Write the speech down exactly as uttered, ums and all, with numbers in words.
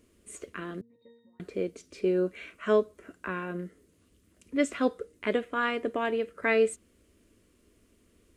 Um, I just wanted to help, um, just help edify the body of Christ.